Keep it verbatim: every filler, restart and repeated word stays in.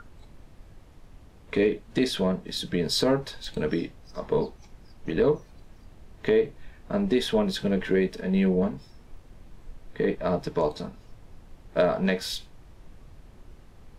Okay, this one is to be insert, it's going to be above, below. Okay, and this one is going to create a new one. Okay, at the bottom, uh, next